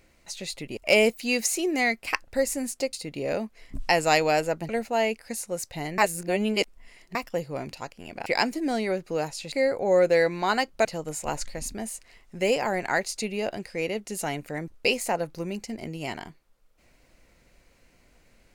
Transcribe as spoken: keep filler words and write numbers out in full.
Master Studio. If you've seen their cat person stick studio, as I was up in Butterfly Chrysalis pen, is going to get exactly who I'm talking about. If you're unfamiliar with Blue Aster or their Monarch but till this last Christmas, they are an art studio and creative design firm based out of Bloomington, Indiana.